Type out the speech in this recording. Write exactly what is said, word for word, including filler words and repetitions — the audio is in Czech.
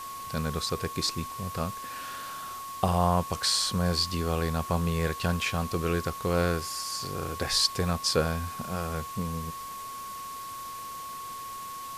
ten nedostatek kyslíku a tak. A pak jsme jezdívali na Pamír, Tian Shan, to byly takové destinace,